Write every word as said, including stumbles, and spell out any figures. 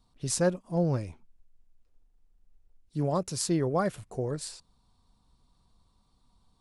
He said only, "You want to see your wife, of course."